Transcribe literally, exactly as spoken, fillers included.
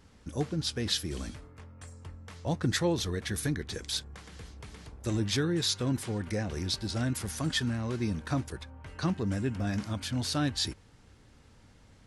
an open space feeling. All controls are at your fingertips. The luxurious stone-floored galley is designed for functionality and comfort, complemented by an optional side seat.